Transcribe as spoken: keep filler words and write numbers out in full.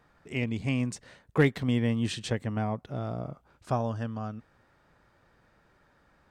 Andy Haynes, great comedian. You should check him out. Uh, follow him on